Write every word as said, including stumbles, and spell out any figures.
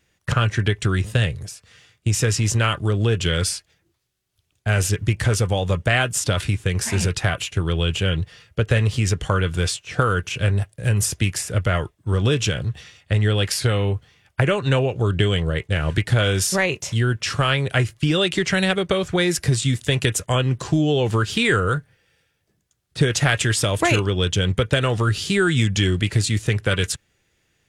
contradictory things. He says he's not religious as it, because of all the bad stuff he thinks right. is attached to religion, but then he's a part of this church and and speaks about religion, and you're like, so I don't know what we're doing right now, because right. you're trying, I feel like you're trying to have it both ways, because you think it's uncool over here to attach yourself right. to a religion, but then over here you do because you think that it's